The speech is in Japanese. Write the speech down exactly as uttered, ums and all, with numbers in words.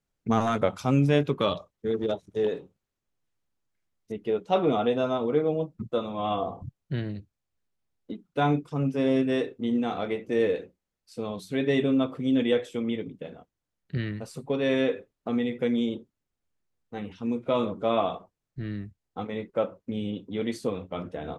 まあなんか関税とかいろいろやってるけど、多分あれだな、俺が思ったのは、うん。一旦関税でみんな上げて、その、それでいろんな国のリアクションを見るみたいうん。な。そこでアメリカに何、歯向かうのか、うん。アメリカに寄り添うのかみたいな